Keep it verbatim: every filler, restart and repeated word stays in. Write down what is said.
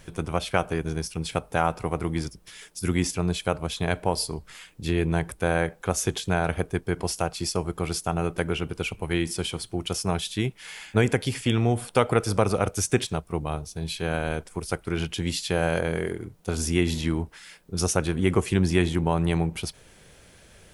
te dwa światy, z jednej strony świat teatru, a drugi, z drugiej strony świat właśnie eposu, gdzie jednak te klasyczne archetypy postaci są wykorzystane do tego, żeby też opowiedzieć coś o współczesności. No i takich filmów to akurat jest bardzo artystyczna próba, w sensie twórca, który rzeczywiście też zjeździł, w zasadzie jego film zjeździł, bo on nie mógł przez